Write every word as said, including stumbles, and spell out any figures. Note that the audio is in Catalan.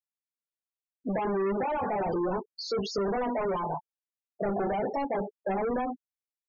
Damunt de la galeria s'observa la teulada, recoberta de teula